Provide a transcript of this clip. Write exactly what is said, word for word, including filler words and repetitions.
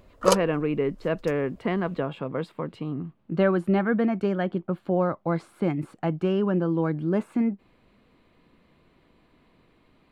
Go ahead and read it. Chapter ten of Joshua, verse fourteen. There was never been a day like it before or since, a day when the Lord listened